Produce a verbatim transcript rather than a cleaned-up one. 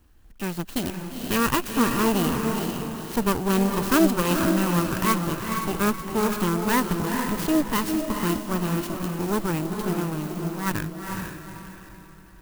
There's a key. There are excellent radiators, so that when the sun's rays are no longer active, the Earth cools down rapidly and soon passes the point where there is an equilibrium between the land and water.